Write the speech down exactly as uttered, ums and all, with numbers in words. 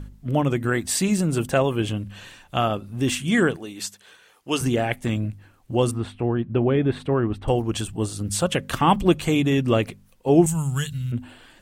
one of the great seasons of television uh, this year at least was the acting, was the story, the way the story was told, which is was in such a complicated, like overwritten